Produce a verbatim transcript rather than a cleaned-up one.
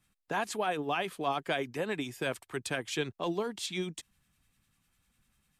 That's why LifeLock Identity Theft Protection alerts you to